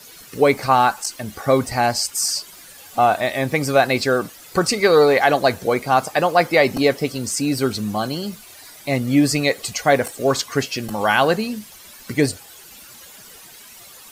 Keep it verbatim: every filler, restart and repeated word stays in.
boycotts and protests uh, and, and things of that nature. Particularly, I don't like boycotts. I don't like the idea of taking Caesar's money and using it to try to force Christian morality, because